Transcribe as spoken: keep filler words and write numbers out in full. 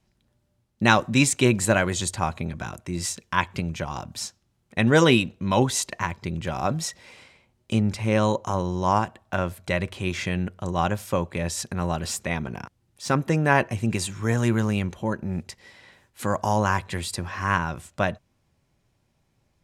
Now, these gigs that I was just talking about, these acting jobs, and really most acting jobs, entail a lot of dedication, a lot of focus, and a lot of stamina. Something that I think is really, really important for all actors to have, but